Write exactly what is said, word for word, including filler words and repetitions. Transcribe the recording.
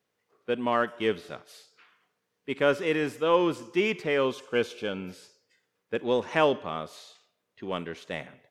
that Mark gives us, because it is those details, Christians, that will help us to understand.